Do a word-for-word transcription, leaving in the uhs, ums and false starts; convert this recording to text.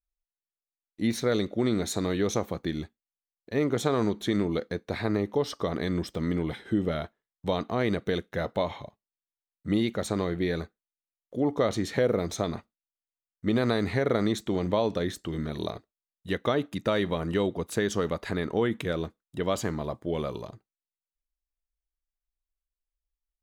Israelin kuningas sanoi Josafatille, enkö sanonut sinulle, että hän ei koskaan ennusta minulle hyvää, vaan aina pelkkää pahaa. Miika sanoi vielä, kuulkaa siis Herran sana. Minä näin Herran istuvan valtaistuimellaan, ja kaikki taivaan joukot seisoivat hänen oikealla ja vasemmalla puolellaan.